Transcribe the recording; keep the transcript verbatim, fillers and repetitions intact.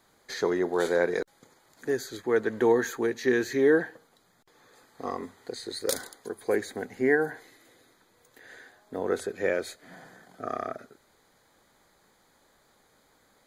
Show you where that is. This is where the door switch is here. Um, this is the replacement here. Notice it has uh,